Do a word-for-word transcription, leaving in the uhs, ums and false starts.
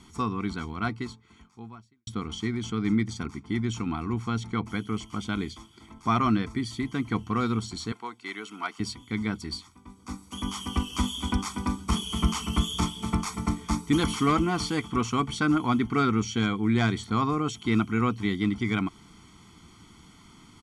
Θοδωρής Ζαγοράκης, ο Βασίλης Τωροσίδης, ο Δημήτρης Αλπικίδης, ο Μαλούφας και ο Πέτρος Πασαλής. Παρόν επίσης ήταν και ο πρόεδρος της ΕΠΟ, ο κύριος Μάχης Καγκάτσης. Την Εψλόρνας εκπροσώπησαν ο αντιπρόεδρος Ουλιάρης Θεόδωρος και η αναπληρώτρια γενική γραμματέα